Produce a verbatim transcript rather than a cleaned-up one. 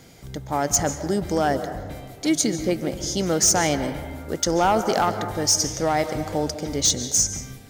Octopods have blue blood due to the pigment hemocyanin, which allows the octopus to thrive in cold conditions.